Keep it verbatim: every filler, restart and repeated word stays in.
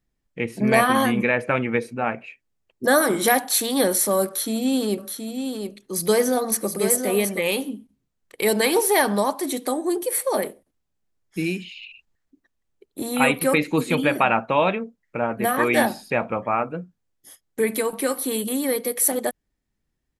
esse método de Na, ingresso da universidade? não, já tinha, só que, que os dois anos que eu Os dois prestei anos que eu. Enem, eu nem usei a nota de tão ruim que foi. Ixi. E o Aí que tu eu fez cursinho queria, preparatório para depois nada, ser aprovada. porque o que eu queria eu ia ter que sair da